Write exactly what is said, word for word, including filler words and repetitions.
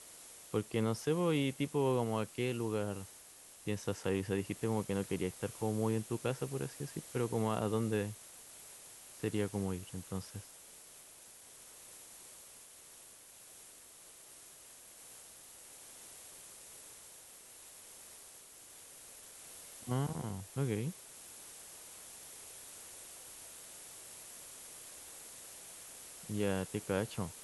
Porque no sé, pues, y tipo como a qué lugar piensas salir. O sea, dijiste como que no querías estar como muy en tu casa, por así decir, pero como a dónde sería como ir, entonces. Ah, ok. Ya te cacho.